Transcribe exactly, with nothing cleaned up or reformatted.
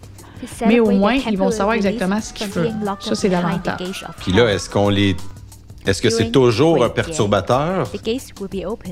Mais au moins, ils vont savoir exactement ce qu'il faut. Ça, c'est l'avantage. Puis là, est-ce qu'on les... Est-ce que c'est toujours un perturbateur?